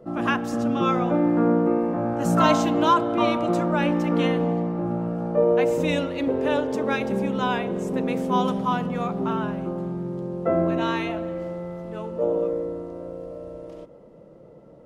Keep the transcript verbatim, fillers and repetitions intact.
Perhaps tomorrow, lest I should not be able to write again, I feel impelled to write a few lines that may fall upon your eye when I am